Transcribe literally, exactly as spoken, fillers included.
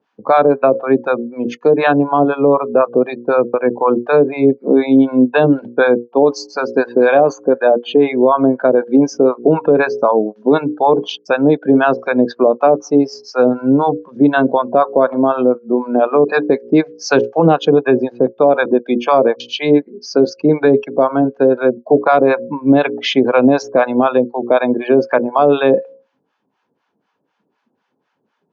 care, datorită mișcării animalelor, datorită recoltării, îi îndemn pe toți să se ferească de acei oameni care vin să cumpere sau vând porci, să nu-i primească în exploatații, să nu vină în contact cu animalele dumnealor, efectiv să-și pună acele dezinfectoare de picioare și să schimbe echipamentele cu care merg și hrănesc animalele, cu care îngrijesc animalele.